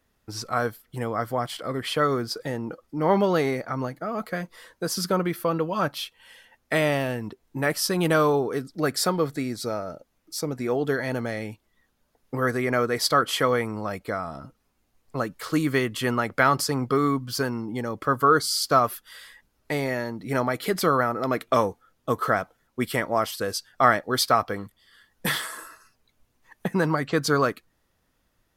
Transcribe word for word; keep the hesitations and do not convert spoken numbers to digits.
I've, you know, I've watched other shows, and normally I'm like, oh, okay, this is going to be fun to watch. And next thing you know, it's like some of these, uh, some of the older anime where they, you know, they start showing like, uh, like cleavage and like bouncing boobs and, you know, perverse stuff. And, you know, my kids are around and I'm like, oh, oh crap, we can't watch this. All right, we're stopping. And then my kids are like,